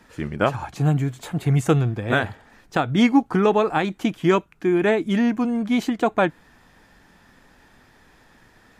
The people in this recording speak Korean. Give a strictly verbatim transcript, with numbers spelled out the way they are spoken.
입니다. 자, 지난주도 참 재밌었는데. 네. 자, 미국 글로벌 아이티 기업들의 일 분기 실적 발표.